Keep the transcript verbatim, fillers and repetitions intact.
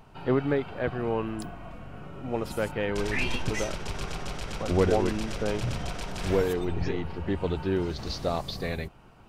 It would make everyone want to spec AoE with that. Like what one it would, thing. What it would need for people to do is to stop standing